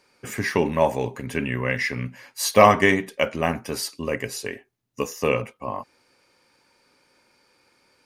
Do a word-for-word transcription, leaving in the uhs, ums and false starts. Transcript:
Official novel continuation "Stargate Atlantis Legacy: The Third Part".